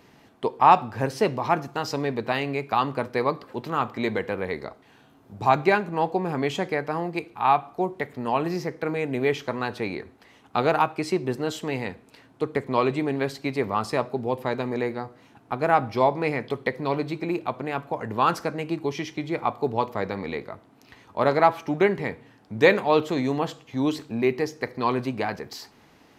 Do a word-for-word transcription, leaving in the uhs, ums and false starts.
तो आप घर से बाहर जितना समय बिताएंगे काम करते वक्त, उतना आपके लिए बेटर रहेगा। भाग्यांक नौ को मैं हमेशा कहता हूं कि आपको टेक्नोलॉजी सेक्टर में निवेश करना चाहिए। अगर आप किसी बिजनेस में हैं तो टेक्नोलॉजी में इन्वेस्ट कीजिए, वहाँ से आपको बहुत फ़ायदा मिलेगा। अगर आप जॉब में हैं तो टेक्नोलॉजिकली अपने आप को एडवांस करने की कोशिश कीजिए, आपको बहुत फ़ायदा मिलेगा। और अगर आप स्टूडेंट हैं then also you must use latest technology gadgets.